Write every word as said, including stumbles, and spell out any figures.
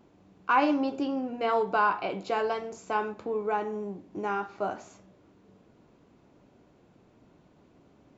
I am meeting Melba at Jalan Sampurna first